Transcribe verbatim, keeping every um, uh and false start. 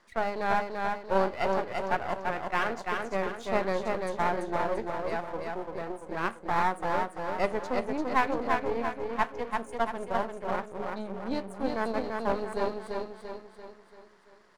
Trainer und er hat auch eine ganz spezielle Challenge, Challenge, Nachphase. Er wird schon sieben Tage unterwegs, hat jetzt das Stop and Go gemacht, wie wir zueinander gekommen sind.